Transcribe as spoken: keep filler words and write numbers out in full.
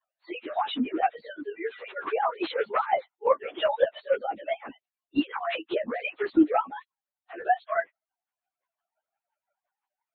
so you can watch new episodes of your favorite reality shows live or binge old episodes on demand. Either way, get ready for some drama. And the best part,